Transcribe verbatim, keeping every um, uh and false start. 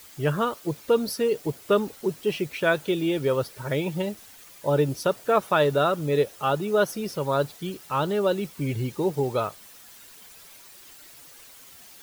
यहाँ उत्तम से उत्तम उच्च शिक्षा के लिए व्यवस्थाएं हैं और इन सब का फायदा मेरे आदिवासी समाज की आने वाली पीढ़ी को होगा।